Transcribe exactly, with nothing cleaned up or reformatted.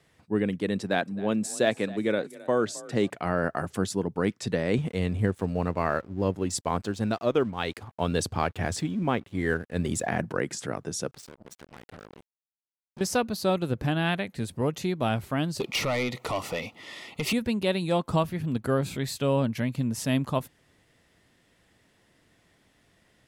We're going to get into that in one second. We got to first take our, our first little break today and hear from one of our lovely sponsors and the other Mike on this podcast, who you might hear in these ad breaks throughout this episode, Mister Mike Hurley. This episode of The Pen Addict is brought to you by our friends at Trade Coffee. If you've been getting your coffee from the grocery store and drinking the same coffee